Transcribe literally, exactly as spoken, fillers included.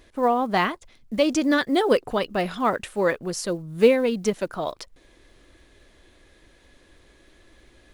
For all that, they did not know it quite by heart, for it was so very difficult.